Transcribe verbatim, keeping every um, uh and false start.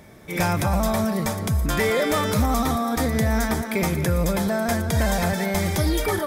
कावर देव घर आके डोला तारे।